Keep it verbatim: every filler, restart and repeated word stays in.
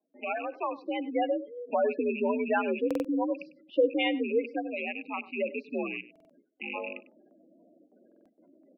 All right, let's all stand together. Choir's going to join me down in just a few moments. Shake hands and greet someone they haven't talked to yet this morning.